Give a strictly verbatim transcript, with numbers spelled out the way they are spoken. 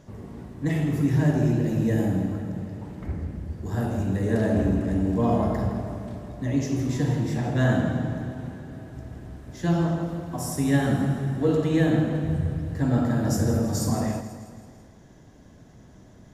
نحن في هذه الأيام وهذه الليالي المباركة نعيش في شهر شعبان، شهر الصيام والقيام كما كان سلفنا الصالح.